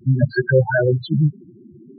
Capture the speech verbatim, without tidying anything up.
Mexico Highway two.